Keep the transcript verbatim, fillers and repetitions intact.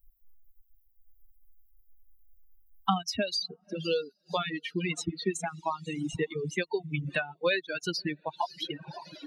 嗯，确实，就是关于处理情绪相关的一些有一些共鸣的，我也觉得这是一部好片。